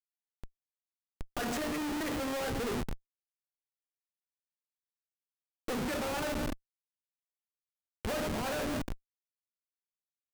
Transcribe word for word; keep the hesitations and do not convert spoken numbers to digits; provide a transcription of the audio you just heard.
अच्छे दिन की शुरुआत हुई। उसके बाद स्वच्छ भारत